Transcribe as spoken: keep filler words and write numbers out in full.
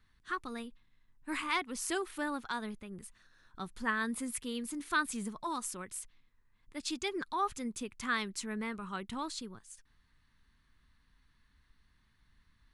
Happily, her head was so full of other things, of plans and schemes and fancies of all sorts, that she didn't often take time to remember how tall she was.